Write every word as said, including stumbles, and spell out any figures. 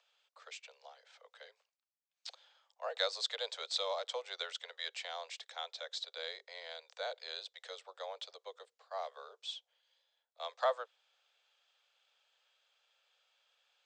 Christian life, okay? Alright guys, let's get into it. So I told you there's going to be a challenge to context today, and that is because we're going to the book of Proverbs. Um, Proverbs